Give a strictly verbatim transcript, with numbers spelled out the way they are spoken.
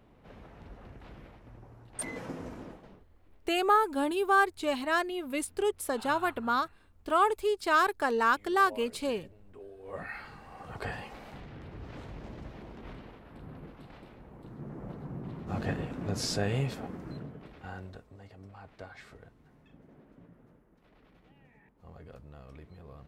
તેમાં ઘણીવાર ચહેરાની વિસ્તૃત સજાવટમાં ત્રણથી ચાર કલાક લાગે છે. Okay, let's save and make a mad dash for it. Oh my god, no, leave me alone.